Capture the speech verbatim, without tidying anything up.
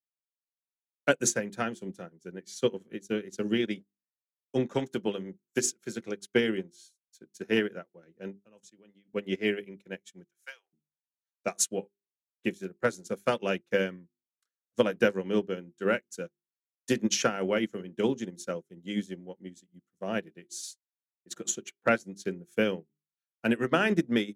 at the same time sometimes, and it's sort of it's a it's a really uncomfortable and phys- physical experience to, to hear it that way. And, and obviously, when you when you hear it in connection with the film, that's what gives it a presence. I felt like um, I felt like Deverell Milburn, director, didn't shy away from indulging himself in using what music you provided. It's it's got such a presence in the film, and it reminded me